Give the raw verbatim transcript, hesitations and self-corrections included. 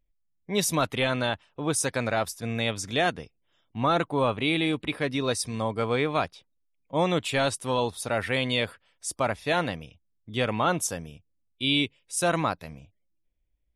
Несмотря на высоконравственные взгляды, Марку Аврелию приходилось много воевать. Он участвовал в сражениях с парфянами, германцами и сарматами.